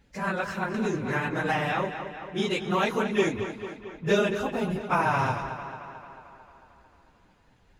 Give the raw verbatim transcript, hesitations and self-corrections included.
การละครั้งหนึ่งนานมาแล้วมีเด็กน้อยคนหนึ่งเดินเข้าไปในป่า